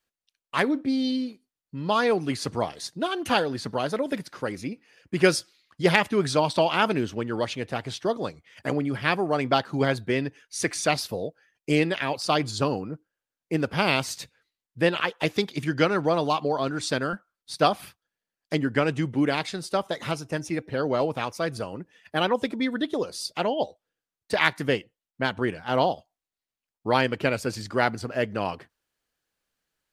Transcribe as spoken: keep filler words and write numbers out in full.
I would be mildly surprised. Not entirely surprised. I don't think it's crazy because you have to exhaust all avenues when your rushing attack is struggling. And when you have a running back who has been successful in outside zone in the past, then I, I think if you're going to run a lot more under center stuff and you're going to do boot action stuff, that has a tendency to pair well with outside zone. And I don't think it'd be ridiculous at all to activate Matt Breida at all. Ryan McKenna says he's grabbing some eggnog.